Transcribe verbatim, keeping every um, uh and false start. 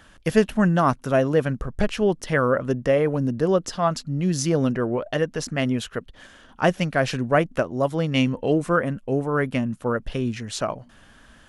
If it were not that I live in perpetual terror of the day when the dilettante New Zealander will edit this manuscript, I think I should write that lovely name over and over again for a page or so.